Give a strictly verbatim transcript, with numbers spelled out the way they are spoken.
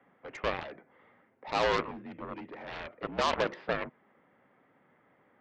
a tribe. Power is the ability to have, and not like some